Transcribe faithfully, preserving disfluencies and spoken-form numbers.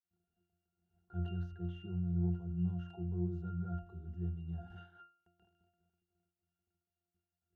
Как я вскочил на его подножку, было загадкой для меня.